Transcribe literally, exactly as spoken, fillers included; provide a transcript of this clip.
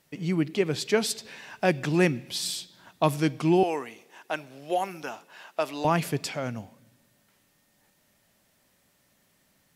that you would give us just a glimpse of the glory and wonder of life eternal.